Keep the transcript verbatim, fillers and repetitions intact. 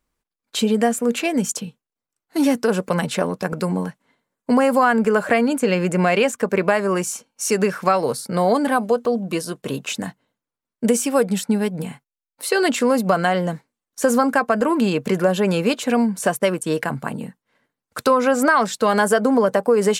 Череда случайностей? Я тоже поначалу так думала. У моего ангела-хранителя, видимо, резко прибавилось седых волос, но он работал безупречно. До сегодняшнего дня. Всё началось банально. Со звонка подруги и предложения вечером составить ей компанию. Кто же знал, что она задумала такое изощренное